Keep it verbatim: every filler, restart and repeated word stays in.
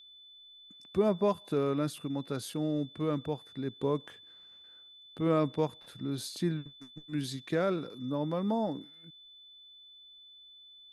Peu importe euh, l'instrumentation, peu importe l'époque, peu importe le style musical, normalement,